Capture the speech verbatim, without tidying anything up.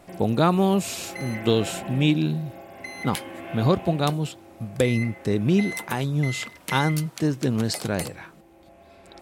Pongamos dos mil, no, mejor pongamos veinte mil años antes de nuestra era.